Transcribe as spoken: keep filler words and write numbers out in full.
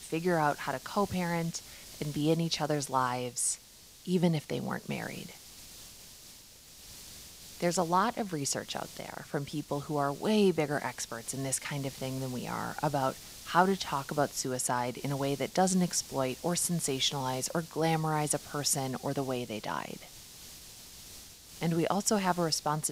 figure out how to co-parent and be in each other's lives, even if they weren't married. There's a lot of research out there from people who are way bigger experts in this kind of thing than we are about how to talk about suicide in a way that doesn't exploit or sensationalize or glamorize a person or the way they died. And we also have a responsibility